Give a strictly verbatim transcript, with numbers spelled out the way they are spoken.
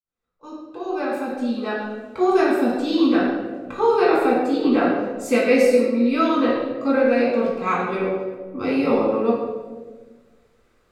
Oh, povera Fatina, povera Fatina, povera Fatina, se avessi un milione correrei a portarglielo, ma io non ho